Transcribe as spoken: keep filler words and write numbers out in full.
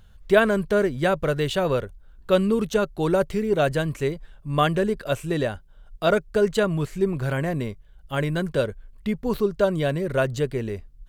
त्यानंतर या प्रदेशावर कन्नूरच्या कोलाथिरी राजांचे मांडलिक असलेल्या अरक्कलच्या मुस्लिम घराण्याने आणि नंतर टिपू सुलतान याने राज्य केले.